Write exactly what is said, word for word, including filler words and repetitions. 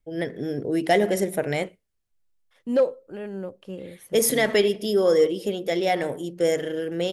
Una- un- ¿ubicás lo que es el Fernet? No, no, no, ¿qué es el Es un Fernet? aperitivo de origen italiano hiper